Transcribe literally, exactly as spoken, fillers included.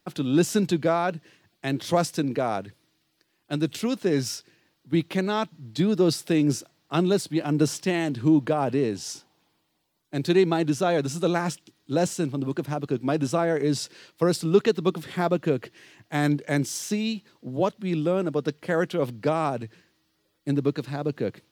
have to listen to God and trust in God. And the truth is, we cannot do those things unless we understand who God is. And today, my desire, this is the last lesson from the book of Habakkuk. My desire is for us to look at the book of Habakkuk and, and see what we learn about the character of God in the book of Habakkuk.